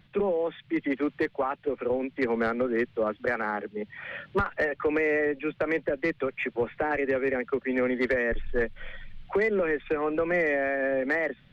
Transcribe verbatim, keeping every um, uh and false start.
ospiti, tutti e quattro pronti, come hanno detto, a sbranarmi. Ma eh, come giustamente ha detto, ci può stare di avere anche opinioni diverse. Quello che secondo me è emerso